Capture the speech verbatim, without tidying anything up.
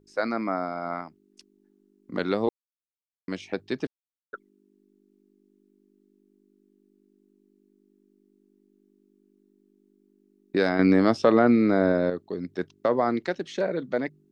بس انا ما ما اللي هو مش حتتي. يعني مثلا آه، كنت طبعا كاتب شعر البنات